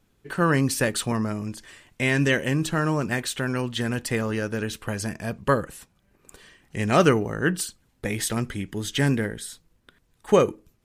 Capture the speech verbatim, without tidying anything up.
occurring sex hormones and their internal and external genitalia that is present at birth. In other words, based on people's genders. Quote,